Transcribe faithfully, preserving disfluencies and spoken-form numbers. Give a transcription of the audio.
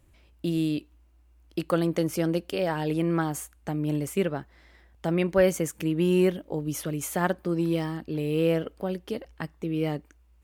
y, y con la intención de que a alguien más también le sirva. También puedes escribir o visualizar tu día, leer, cualquier actividad